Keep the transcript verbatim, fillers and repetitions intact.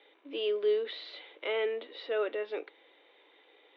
the loose end so it doesn't